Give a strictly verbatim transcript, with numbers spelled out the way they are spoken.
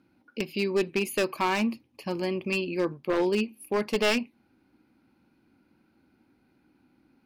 If you would be so kind to lend me your brolly for today.